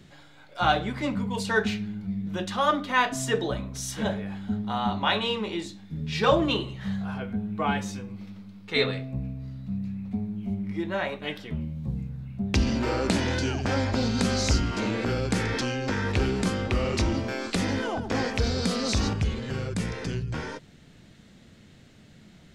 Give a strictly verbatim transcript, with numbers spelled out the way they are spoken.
Uh, you can Google search the Tomcat siblings. Yeah, yeah. Uh, my name is Joni. Uh, Bryson. Kaylee. Good night. Thank you.